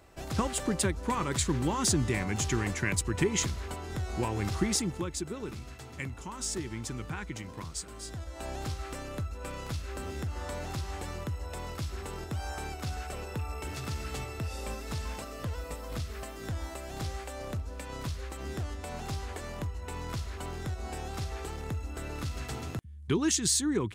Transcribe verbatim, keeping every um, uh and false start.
helps protect products from loss and damage during transportation, while increasing flexibility and cost savings in the packaging process. Delicious cereal